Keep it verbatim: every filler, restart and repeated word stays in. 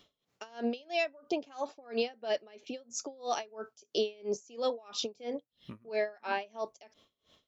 Uh, mainly I've worked in California, but my field school, I worked in Selah, Washington, mm-hmm. where I helped